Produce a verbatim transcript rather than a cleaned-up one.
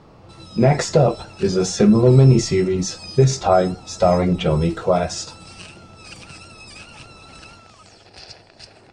Next up is a similar miniseries, this time starring Jonny Quest.